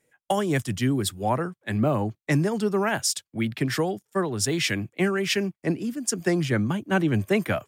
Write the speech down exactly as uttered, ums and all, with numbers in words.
All you have to do is water and mow, and they'll do the rest. Weed control, fertilization, aeration, and even some things you might not even think of.